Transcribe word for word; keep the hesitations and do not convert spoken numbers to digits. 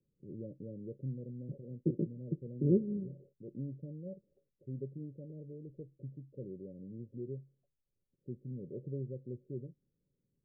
Yani, yani yakınlarından falan çekimler falan ve insanlar, kıyıdaki insanlar böyle çok küçük kalıyordu yani yüzleri çekilmiyordu. O kadar uzaklaşıyordu.